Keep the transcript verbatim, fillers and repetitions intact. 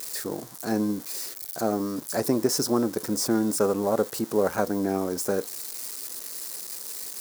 tool. And um, I think this is one of the concerns that a lot of people are having now, is that